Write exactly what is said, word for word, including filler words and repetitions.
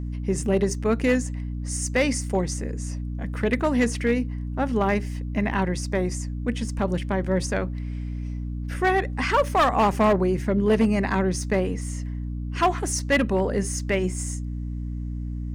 His latest book is Space Forces, A Critical History of Life in Outer Space, which is published by Verso. Fred, how far off are we from living in outer space? How hospitable is space?